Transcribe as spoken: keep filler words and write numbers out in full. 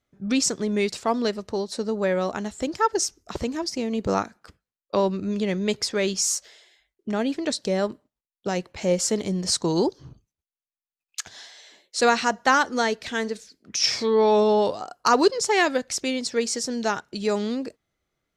recently moved from Liverpool to the Wirral, and I think I was I think I was the only black or, you know, mixed race, not even just girl, like, person in the school. So I had that, like, kind of tra- I wouldn't say I've experienced racism that young,